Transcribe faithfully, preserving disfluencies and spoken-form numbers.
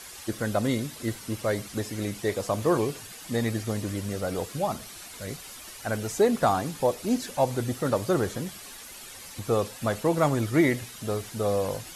different dummy, if, if I basically take a sum total, then it is going to give me a value of one, right? And at the same time, for each of the different observations, the my program will read the, the